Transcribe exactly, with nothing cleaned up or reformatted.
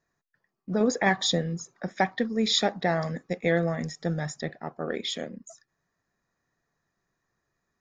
Those actions effectively shut down the airline's domestic operations.